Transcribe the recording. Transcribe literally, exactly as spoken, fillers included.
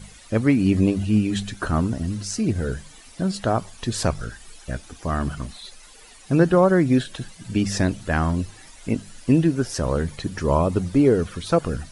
Every evening he used to come and see her, and stop to supper at the farmhouse. And the daughter used to be sent down in, into the cellar to draw the beer for supper.